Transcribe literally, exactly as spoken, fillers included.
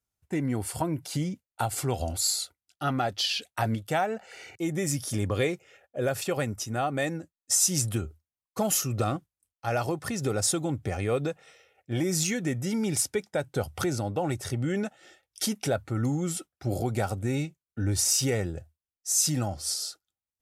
Artemio Franchi à Florence. Un match amical et déséquilibré, la Fiorentina mène six deux. Quand soudain, à la reprise de la seconde période, les yeux des dix mille spectateurs présents dans les tribunes quittent la pelouse pour regarder le ciel. Silence.